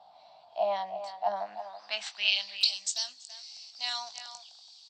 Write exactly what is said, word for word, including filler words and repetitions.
and um, basically it retains them. Now,